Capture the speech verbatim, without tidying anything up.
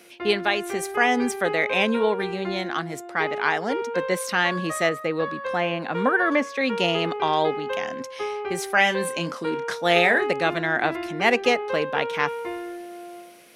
He invites his friends for their annual reunion on his private island, but this time he says they will be playing a murder mystery game all weekend. His friends include Claire, the governor of Connecticut, played by Kath